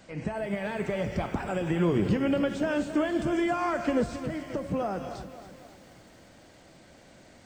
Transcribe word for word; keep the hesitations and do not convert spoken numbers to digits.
Entrar en el arca y escapar del diluvio. Giving them a chance to enter the ark and escape the flood.